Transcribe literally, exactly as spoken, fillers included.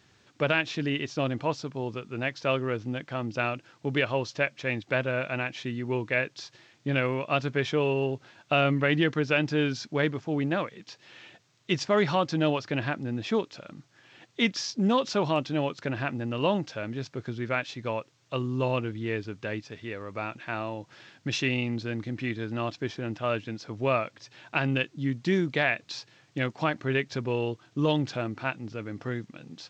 But actually, it's not impossible that the next algorithm that comes out will be a whole step change better, and actually you will get, you know, artificial um, radio presenters way before we know it. It's very hard to know what's going to happen in the short term. It's not so hard to know what's going to happen in the long term, just because we've actually got a lot of years of data here about how machines and computers and artificial intelligence have worked, and that you do get, you know, quite predictable long-term patterns of improvement.